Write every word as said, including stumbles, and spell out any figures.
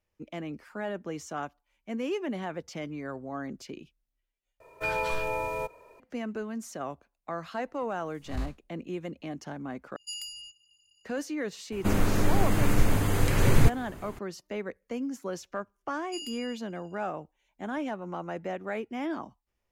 and incredibly soft. And they even have a ten-year warranty. Bamboo and silk are hypoallergenic and even antimicrobial. Cozy Earth sheets are so amazing. They've been on Oprah's favorite things list for five years in a row, and I have them on my bed right now.